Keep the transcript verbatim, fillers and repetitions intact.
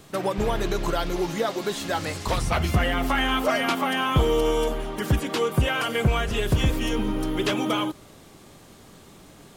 No one no one be kura me wo via go be shida me cause I be fire fire fire fire oh you fit go tia me ho age e fie fie mu me dem ba